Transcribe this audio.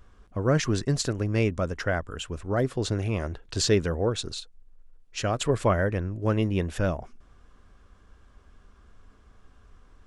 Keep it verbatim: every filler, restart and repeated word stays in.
A rush was instantly made by the trappers, with rifles in hand, to save their horses. Shots were fired and one Indian fell.